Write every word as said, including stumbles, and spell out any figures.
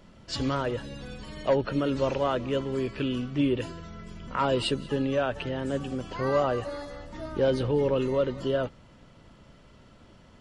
سماية أو كما البراق يضوي كل ديره، عايش بدنياك يا نجمة هواية، يا زهور الورد يا